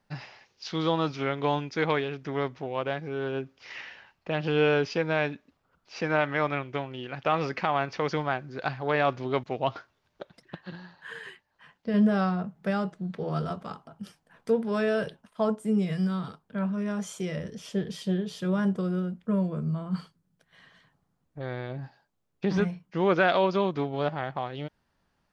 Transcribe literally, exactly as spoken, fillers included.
初中的主人公最后也是读了博，但是但是现在现在没有那种动力了。当时看完踌躇满志，哎，我也要读个博。真的不要读博了吧？读博要好几年呢，然后要写十十十万多的论文吗？嗯，其实哎，如果在欧洲读博的还好，因为